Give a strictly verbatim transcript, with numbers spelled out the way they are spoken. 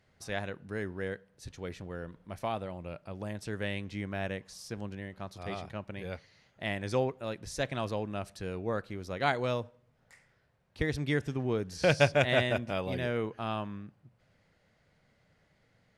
I had a very rare situation where my father owned a, a land surveying, geomatics, civil engineering consultation ah, company. Yeah. And as old, like the second I was old enough to work, he was like, all right, well, carry some gear through the woods. And, like you know, um,